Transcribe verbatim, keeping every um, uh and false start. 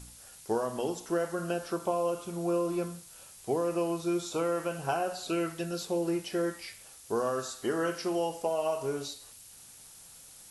For our most reverend Metropolitan William, for those who serve and have served in this holy church, for our spiritual fathers,